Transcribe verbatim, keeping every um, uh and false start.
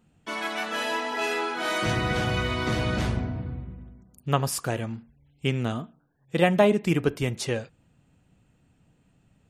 നമസ്കാരം. ഇന്ന് രണ്ടായിരത്തി ഇരുപത്തിയഞ്ച്